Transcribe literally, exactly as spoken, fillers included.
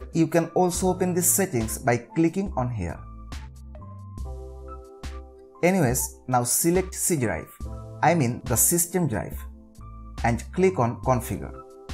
You can also open the settings by clicking on here. Anyways, now select C drive, I mean the system drive, and click on configure.